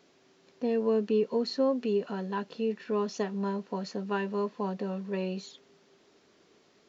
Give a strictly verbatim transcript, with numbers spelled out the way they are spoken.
there will be also be a lucky draw segment for survivors for the race